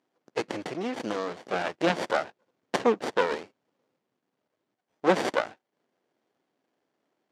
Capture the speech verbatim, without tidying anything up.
It continues north via Diesta, Tewkesbury, Worcester,